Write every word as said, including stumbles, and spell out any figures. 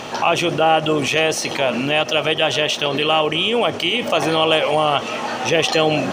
ajudado Jéssica, né, através da gestão de Laurinho aqui, fazendo uma, uma gestão